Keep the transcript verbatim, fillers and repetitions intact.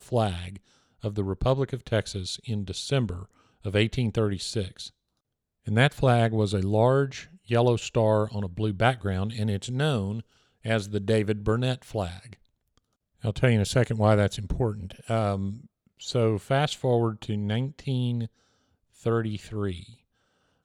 flag of the Republic of Texas in December of eighteen thirty-six. And that flag was a large yellow star on a blue background, and it's known as the David Burnett flag. I'll tell you in a second why that's important. Um, so fast forward to nineteen thirty-three.